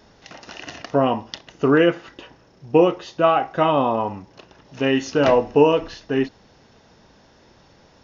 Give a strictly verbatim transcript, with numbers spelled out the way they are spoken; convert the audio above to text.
from thrift books dot com. They sell books. They